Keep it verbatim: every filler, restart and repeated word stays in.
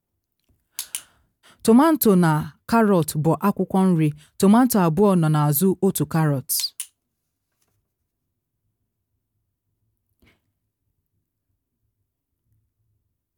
Tomato na karọt bụ akwụkwọ nri. Tomato abụọ nọ n'azụ otu karọt.